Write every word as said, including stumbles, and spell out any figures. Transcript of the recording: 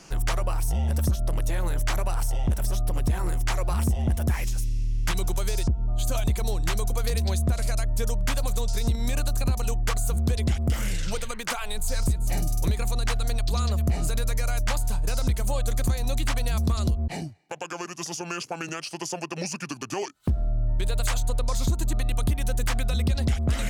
В пару барс. Это все, что мы делаем в пару барс. Это все, что мы делаем в пару барс. Это дайджест. Не могу поверить, что никому не могу поверить. Мой старый характер убит, мой внутренний мир. Этот корабль упорся в берег. У этого бита нет сердца. У микрофона нет на меня планов. Сзади догорает мост, рядом никого, и только твои ноги тебя не обманут. Папа говорит, если сумеешь поменять что-то сам в этой музыке, тогда делай. Ведь это все, что ты можешь, это тебе не покинет, это тебе до легенды.